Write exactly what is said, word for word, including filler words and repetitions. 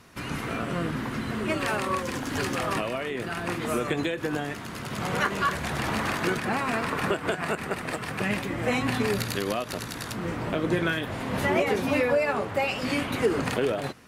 Hello. How are you? Looking good tonight. You're back. Thank you. Thank you. You're welcome. Have a good night. Thank yes, you. We will. Thank you too. We will.